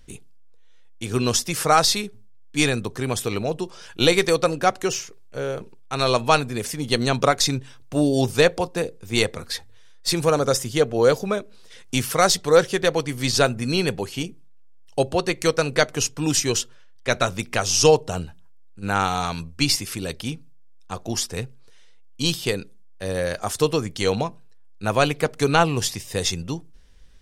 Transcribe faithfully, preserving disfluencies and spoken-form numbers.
Η γνωστή φράση, πήρε το κρίμα στο λαιμό του, λέγεται όταν κάποιος ε, αναλαμβάνει την ευθύνη για μια πράξη που ουδέποτε διέπραξε. Σύμφωνα με τα στοιχεία που έχουμε, η φράση προέρχεται από τη Βυζαντινή εποχή, οπότε και όταν κάποιος πλούσιος καταδικαζόταν να μπει στη φυλακή, ακούστε, είχε ε, αυτό το δικαίωμα να βάλει κάποιον άλλο στη θέση του